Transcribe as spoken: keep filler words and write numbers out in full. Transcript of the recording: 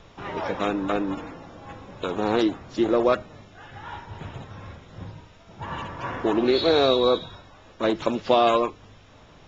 tekananให้จิรวัตรโอ้ลูกนี้แม่ไปทำฟาวล์